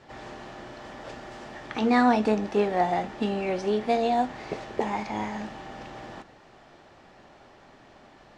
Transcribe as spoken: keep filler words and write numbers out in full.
I know I didn't do a New Year's Eve video, but uh,